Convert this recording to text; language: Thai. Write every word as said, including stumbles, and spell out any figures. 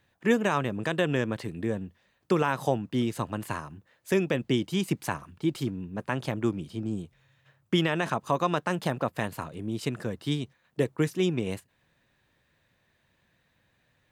เรื่องราวเนี่ยมันก็ดำเนินมาถึงเดือนตุลาคมปีสองพันสามซึ่งเป็นปีที่สิบสามที่ทีมมาตั้งแคมป์ดูหมีที่นี่ปีนั้นนะครับเขาก็มาตั้งแคมป์กับแฟนสาวเอมี่เช่นเคยที่ The Grizzly Maze